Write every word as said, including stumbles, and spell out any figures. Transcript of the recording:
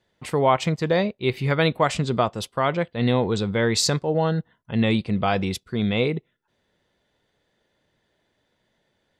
for watching today. If you have any questions about this project, I know it was a very simple one. I know you can buy these pre-made.